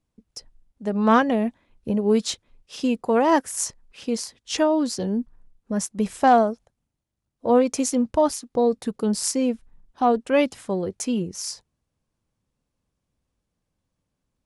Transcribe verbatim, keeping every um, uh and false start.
The manner in which he corrects his chosen must be felt, or it is impossible to conceive how dreadful it is.